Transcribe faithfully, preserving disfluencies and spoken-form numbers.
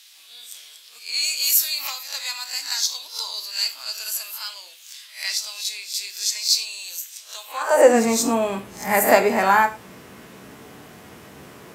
Uhum. E isso envolve também a maternidade como um todo, né? Como a doutora Sami falou. Questão de, de, dos dentinhos. Então, quantas vezes a gente não recebe relato